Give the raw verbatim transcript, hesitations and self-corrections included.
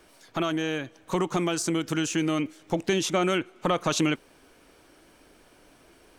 하나님의 거룩한 말씀을 들을 수 있는 복된 시간을 허락하심을